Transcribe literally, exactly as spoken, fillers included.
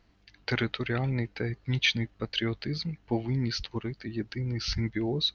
Територіальний та етнічний патріотизм повинні створити єдиний симбіоз